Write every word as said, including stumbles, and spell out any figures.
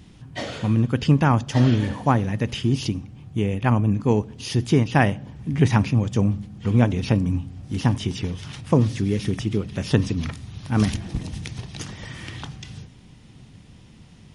我们能够听到从你话语来的提醒，也让我们能够实践在日常生活中，荣耀你的圣名。以上祈求，奉主耶稣基督的圣之名，阿们。